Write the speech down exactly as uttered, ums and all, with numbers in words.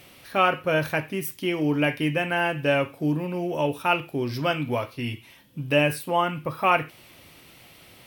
ښار په ختیځ کې اورلګیدنه د کورونو او خلکو ژوند ګواښي. د سوان په ښار